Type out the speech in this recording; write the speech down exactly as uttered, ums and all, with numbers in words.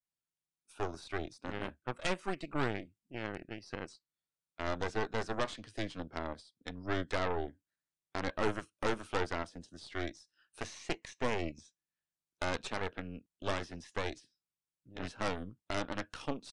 fill the streets, don't yeah. they? Of every degree, yeah, he says. Uh, there's a there's a Russian cathedral in Paris, in Rue Daru, and it over, overflows out into the streets. For six days, uh, Chaliapin lies in state in his home, um, and a constant